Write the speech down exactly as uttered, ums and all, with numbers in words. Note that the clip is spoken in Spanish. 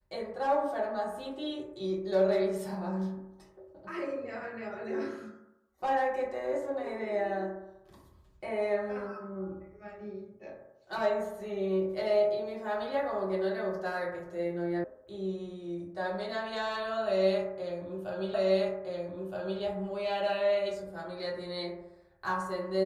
Entraba a un Pharmacity y lo revisaban. Ay, no, no, no. Para que te des una idea. Eh, oh, hermanita. Ay, sí. Eh, y mi familia como que no le gustaba que esté de novia. Y también había algo de, eh, mi familia, de, eh, mi familia es muy árabe y su familia tiene ascendencia